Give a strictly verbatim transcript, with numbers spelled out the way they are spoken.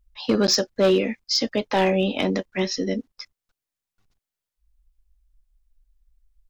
He was a player, secretary and a president.